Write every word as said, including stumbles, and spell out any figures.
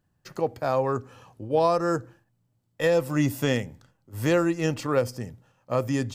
electrical power, water, everything. Very interesting. Uh, the